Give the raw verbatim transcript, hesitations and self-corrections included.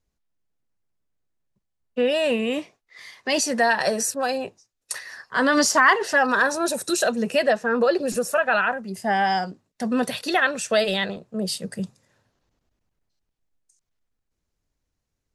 اوكي. ماشي، ده اسمه ايه؟ انا مش عارفه، ما انا ما شفتوش قبل كده، فانا بقولك مش بتفرج على عربي. ف طب ما تحكي لي عنه شويه يعني. ماشي، اوكي.